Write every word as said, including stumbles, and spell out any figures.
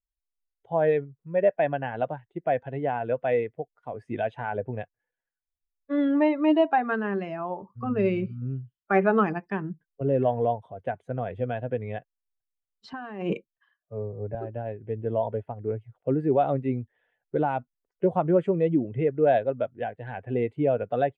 พลอยไม่ได้ไปมานานแล้วป่ะที่ไปพัทยาแล้วไปพวกเขาศรีราชาอะไรพวกเนี้ยอืมไม่ไม่ได้ไปมานานแล้ว ก็เลยไปซะหน่อยละกัน ก็เลยลองลองขอจัดซะหน่อยใช่ไหมถ้าเป็นอย่างเงี้ยใช่ เออได้ได้เบนจะลองเอาไปฟังดูนะเพราะรู้สึกว่าเอาจริงเวลาด้วยความที่ว่าช่วงนี้อยู่กรุงเทพด้วยก็แบบอยากจะหาทะเลเที่ยวแต่ตอนแรก